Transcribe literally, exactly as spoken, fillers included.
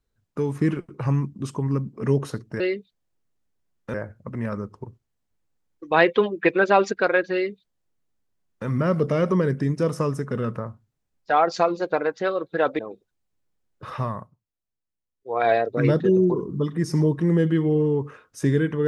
तो फिर हम उसको मतलब रोक सकते भाई, हैं अपनी आदत को। तो भाई तुम कितने साल से कर रहे थे? मैं बताया तो, मैंने तीन चार साल से कर रहा था। चार साल से कर रहे थे और फिर अभी? हाँ। वाह यार भाई, मैं तो तो, तो बल्कि स्मोकिंग में भी वो सिगरेट